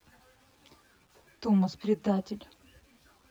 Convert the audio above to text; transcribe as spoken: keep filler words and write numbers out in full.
томас предатель